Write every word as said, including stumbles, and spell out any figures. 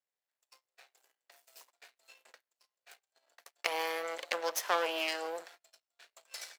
and it will tell you